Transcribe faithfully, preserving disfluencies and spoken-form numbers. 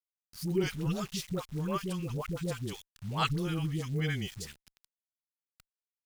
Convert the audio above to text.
স্কুলের প্রধান শিক্ষক প্রণয়চন্দ্র ভট্টাচার্য মারধরের অভিযোগ মেনে নিয়েছেন।